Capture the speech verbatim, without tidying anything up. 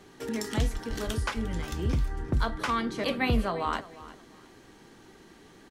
Here's my cute little student I D. A poncho. It rains a lot.